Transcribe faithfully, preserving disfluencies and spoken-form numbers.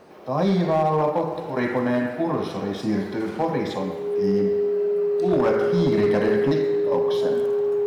Taivaalla potkurikoneen kursori siirtyy horisonttiin. Kuulet hiirikäden klikkauksen.